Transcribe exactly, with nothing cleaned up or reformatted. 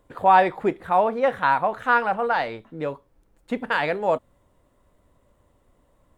ควายไปขวิดเขาเหี้ยขาเขาข้างละเท่าไหร่เดี๋ยวชิบหายกันหมด